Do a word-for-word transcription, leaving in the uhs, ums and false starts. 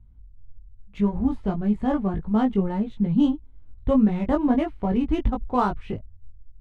જો હું સમયસર વર્ગમાં જોડાઈશ નહીં તો મેડમ મને ફરીથી ઠપકો આપશે.